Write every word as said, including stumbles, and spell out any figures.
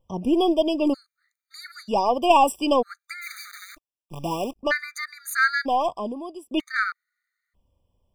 ಅಭಿನಂದನೆಗಳು. ಯಾವುದೇ ಆಸ್ತಿನ ಬ್ಯಾಂಕ್ ಅನುಮೋದಿಸ್ಬಿಟ್ಟ.